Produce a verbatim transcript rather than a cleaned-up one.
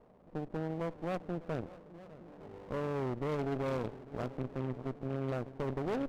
Puting Lake Washington. Oh, there we go. Washington is looking like, so the way